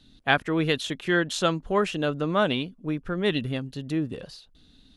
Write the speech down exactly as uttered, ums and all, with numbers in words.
After we had secured some portion of the money, we permitted him to do this.